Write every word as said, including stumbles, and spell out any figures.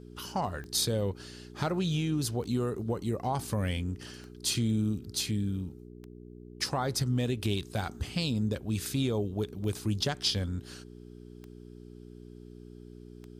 hard. So how do we use what you're what you're offering to to try to mitigate that pain that we feel with, with rejection?